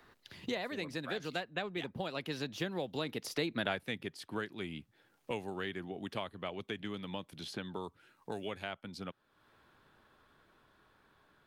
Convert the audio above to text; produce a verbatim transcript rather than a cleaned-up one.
Yeah, everything's individual. That that would be yeah. the point. Like, as a general blanket statement, I think it's greatly overrated what we talk about, what they do in the month of December or what happens in a